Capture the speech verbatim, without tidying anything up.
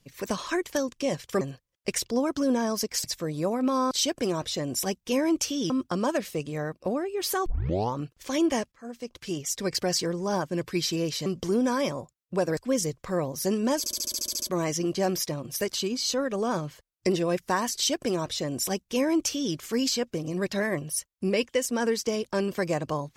with a heartfelt gift from... Explore Blue Nile's ex- for your mom shipping options like guarantee a mother figure or yourself. Mom. Find that perfect piece to express your love and appreciation. Blue Nile, whether exquisite pearls and mesmerizing gemstones that she's sure to love. Enjoy fast shipping options like guaranteed free shipping and returns. Make this Mother's Day unforgettable